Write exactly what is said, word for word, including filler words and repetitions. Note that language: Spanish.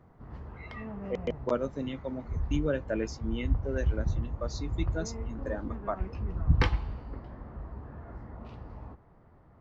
El acuerdo tenía como objetivo el establecimiento de relaciones pacíficas entre ambas partes.